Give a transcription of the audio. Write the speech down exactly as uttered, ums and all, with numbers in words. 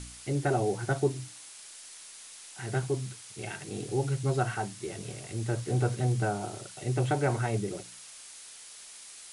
انت لو هتاخد هتاخد يعني وجهة نظر حد، يعني انت انت انت انت مشجع محايد دلوقتي.